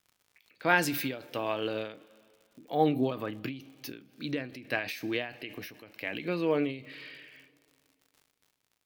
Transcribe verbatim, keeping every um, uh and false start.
kvázi fiatal, angol vagy brit identitású játékosokat kell igazolni,